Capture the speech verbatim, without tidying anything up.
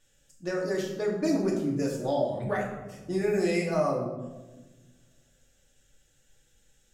they're, they're, they've been with you this long. Right. You know what I mean? Um,